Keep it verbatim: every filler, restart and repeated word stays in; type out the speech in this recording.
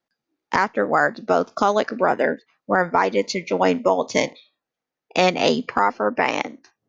Afterwards, both Kulick brothers were invited to join Bolton in a Proper band.